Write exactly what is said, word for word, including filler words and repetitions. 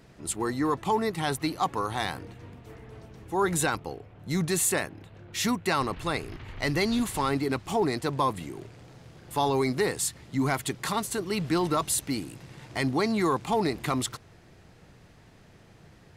where your opponent has the upper hand. For example, you descend, shoot down a plane, and then you find an opponent above you. Following this, you have to constantly build up speed, and when your opponent comes close,